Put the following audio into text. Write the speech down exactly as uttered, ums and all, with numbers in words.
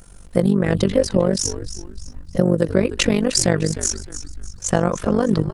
Then he mounted his horse, and with a great train of servants set out for London.